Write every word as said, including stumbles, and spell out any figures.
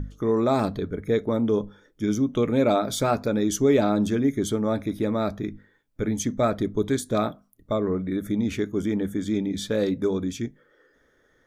crollate, perché quando Gesù tornerà, Satana e i suoi angeli, che sono anche chiamati principati e potestà, Paolo li definisce così in Efesini sei dodici,